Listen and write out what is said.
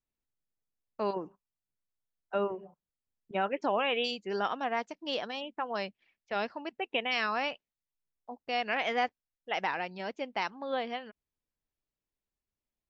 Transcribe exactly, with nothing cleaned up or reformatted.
Ừ. Ừ, nhớ cái số này đi chứ lỡ mà ra trắc nghiệm ấy xong rồi trời ơi không biết tích cái nào ấy. Ok, nó lại ra lại bảo là nhớ trên tám mươi thế.